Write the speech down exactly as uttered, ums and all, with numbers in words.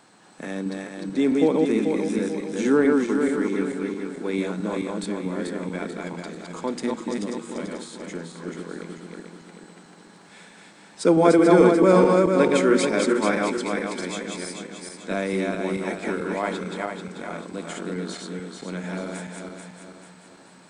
And, and the important thing is that during proofreading, we are not, not to worry about content. Content is not a focus during proofreading. So why do we do it? Well, lecturers have high expectations. They uh, want accurate writing. Uh, lecturers want to have